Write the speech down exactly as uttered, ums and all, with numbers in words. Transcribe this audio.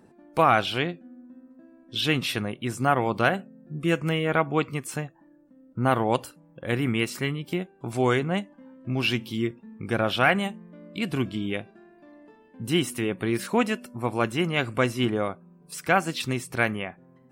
пажи, женщины из народа, бедные работницы, народ, ремесленники, воины, мужики, горожане и другие. Действие происходит во владениях Базилио, в сказочной стране.